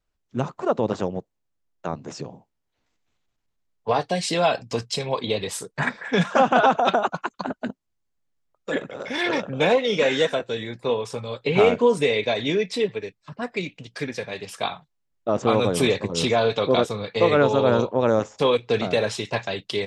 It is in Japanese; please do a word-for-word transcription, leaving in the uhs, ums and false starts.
楽だと私は思ったんですよ。私はどっちも嫌です。何が嫌かというと、その英はい。語勢が YouTube で叩くに来るじゃないですか。あ、それあの通はわかります。わかります。訳違うとか、わか、その英わかります。わかります。語わかります。ちょっとリはい。テラシー高い系